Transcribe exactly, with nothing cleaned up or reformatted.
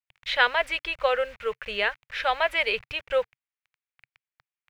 সামাজিকীকরণ প্রক্রিয়া সমাজের একটি প্রক্রিয়া।